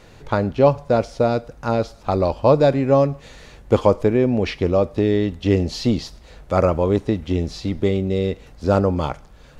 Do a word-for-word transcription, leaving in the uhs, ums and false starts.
پنجاه درصد از طلاق‌ها در ایران به خاطر مشکلات جنسی است و روابط جنسی بین زن و مرد.